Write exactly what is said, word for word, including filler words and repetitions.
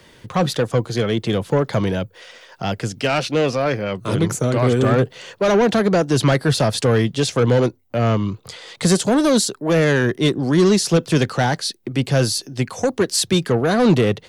Probably start focusing on eighteen oh four coming up, because uh, gosh knows I have. Been, I'm excited. Gosh darn it. But I want to talk about this Microsoft story just for a moment, because um, it's one of those where it really slipped through the cracks because the corporate speak around it